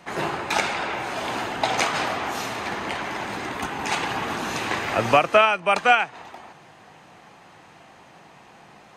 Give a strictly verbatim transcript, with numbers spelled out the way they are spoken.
От борта, от борта.